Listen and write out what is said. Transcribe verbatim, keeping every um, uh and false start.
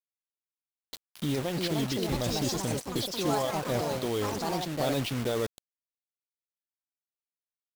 He eventually became assistant to Stuart F. Doyle, managing director